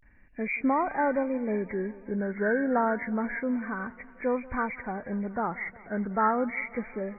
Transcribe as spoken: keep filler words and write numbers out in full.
A small elderly lady in a very large mushroom hat drove past her in the dusk and bowed stiffly.